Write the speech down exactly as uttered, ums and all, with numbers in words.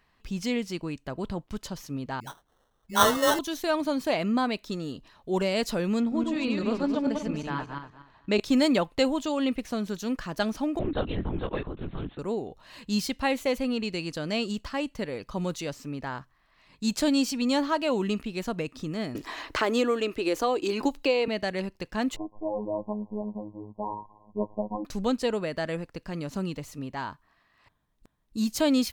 빚을 지고 있다고 덧붙였습니다. 호주 수영 선수 엠마 맥킨이 올해의 젊은 호주인으로 선정됐습니다. 맥킨은 역대 호주 올림픽 선수 중 가장 성공적인 성적을 거둔 선수로 이십팔 세 생일이 되기 전에 이 타이틀을 거머쥐었습니다. 이천이십이 년 하계 올림픽에서 맥킨은 단일 올림픽에서 일곱 개의 메달을 획득한 최초의 여성 수영 선수이자 역사상 두 번째로 메달을 획득한 여성이 됐습니다. 이천이십